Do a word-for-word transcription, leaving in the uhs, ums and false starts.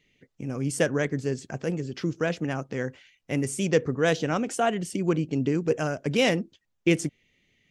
You know, he set records as, I think, as a true freshman out there, and to see the progression, I'm excited to see what he can do. But uh, again, it's